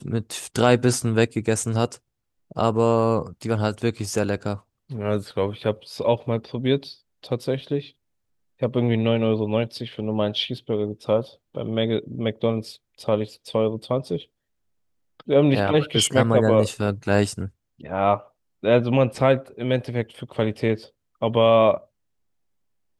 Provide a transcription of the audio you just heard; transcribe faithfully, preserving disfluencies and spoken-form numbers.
mit drei Bissen weggegessen hat. Aber die waren halt wirklich sehr lecker. Ja, das glaube ich. Ich habe es auch mal probiert, tatsächlich. Ich habe irgendwie neun Euro neunzig für einen normalen Cheeseburger gezahlt. Beim Mag McDonald's zahle ich zwei Euro zwanzig. Die haben nicht Ja, aber gleich das kann geschmeckt, man ja aber nicht vergleichen. ja, also man zahlt im Endeffekt für Qualität. Aber